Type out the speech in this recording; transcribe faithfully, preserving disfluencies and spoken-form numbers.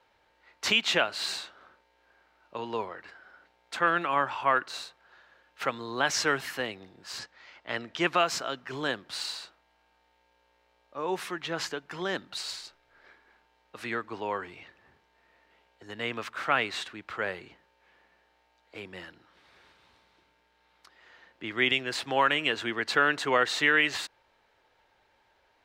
Teach us, O Lord. Turn our hearts from lesser things and give us a glimpse, oh, for just a glimpse of your glory. In the name of Christ we pray, amen. Be reading this morning as we return to our series